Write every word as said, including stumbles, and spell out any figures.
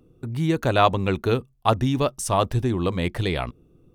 വർഗീയ കലാപങ്ങൾക്ക് അതീവ സാധ്യതയുള്ള മേഖലയാണ്